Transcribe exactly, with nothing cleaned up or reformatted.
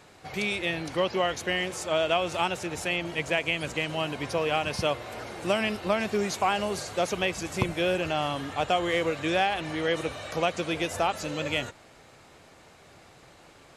Compete and grow through our experience. Uh, that was honestly the same exact game as game one, to be totally honest. So learning learning through these finals, that's what makes the team good. And um, I thought we were able to do that, and we were able to collectively get stops and win the game.